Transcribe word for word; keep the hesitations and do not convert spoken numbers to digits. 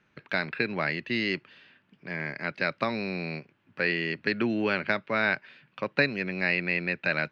การเคลื่อนไหวที่อ่าอาจจะต้องไปไปดูนะครับว่าเขาเต้นกันยังไงในในแต่ละ